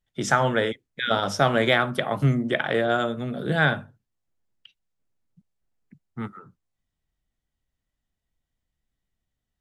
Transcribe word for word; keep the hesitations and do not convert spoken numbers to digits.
Thì sao ông lại ờ, sao ông lại ra ông chọn dạy ờ, ngôn ngữ ha? Ừ.